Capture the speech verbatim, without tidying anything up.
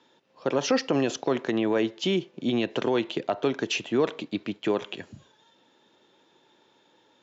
Хорошо, что мне сколько не войти и не тройки, а только четверки и пятерки.